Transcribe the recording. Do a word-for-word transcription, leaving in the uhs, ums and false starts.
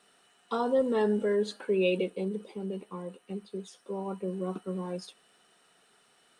Other members created independent art and to explore the rougherized.